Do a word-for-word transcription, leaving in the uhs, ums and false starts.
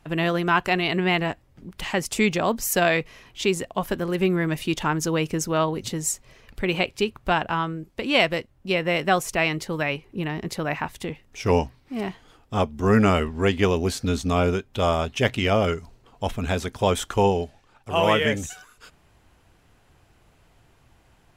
have an early mark, and, and Amanda has two jobs, so she's off at the living room a few times a week as well, which is pretty hectic. But um, but yeah, but yeah, they'll stay until they, you know, until they have to. Sure. Yeah. Uh, Bruno, regular listeners know that uh, Jackie O often has a close call arriving. Oh, yes.